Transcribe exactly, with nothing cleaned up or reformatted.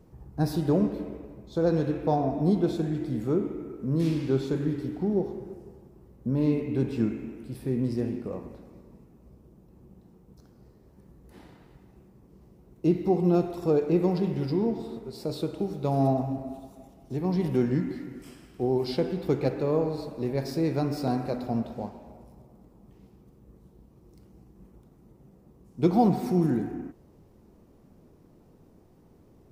Ainsi donc, cela ne dépend ni de celui qui veut, ni de celui qui court, mais de Dieu qui fait miséricorde. Et pour notre évangile du jour, ça se trouve dans l'évangile de Luc, au chapitre quatorze, les versets vingt-cinq à trente-trois. De grandes foules